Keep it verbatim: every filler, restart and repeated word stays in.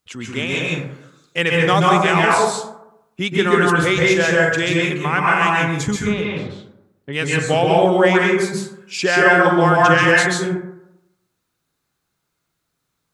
True game. And if, if nothing, nothing else, he can, he can earn his paycheck, Jake, in my mind, in two, two games. games. Against, Against the Baltimore Ravens, shadow Lamar Jackson,